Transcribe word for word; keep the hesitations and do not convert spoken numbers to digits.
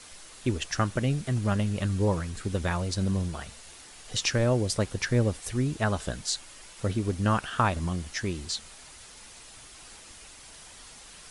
He was trumpeting and running and roaring through the valleys in the moonlight. His trail was like the trail of three elephants, for he would not hide among the trees.